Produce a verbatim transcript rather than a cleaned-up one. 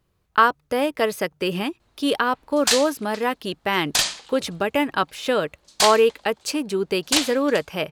आप तय कर सकते हैं कि आपको रोज़मर्रा की पैंट, कुछ बटन अप शर्ट और एक अच्छे जूते की ज़रूरत है।